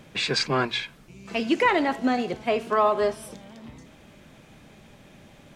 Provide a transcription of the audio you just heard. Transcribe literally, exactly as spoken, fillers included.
It's just lunch. Hey, you got enough money to pay for all this?